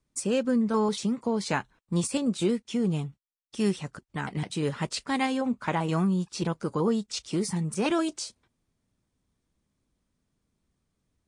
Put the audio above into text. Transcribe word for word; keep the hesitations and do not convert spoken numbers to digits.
成文堂新校舎、にせんじゅうきゅうねん、きゅうななはちからよんからよんいちろくごいちきゅうさんゼロいち。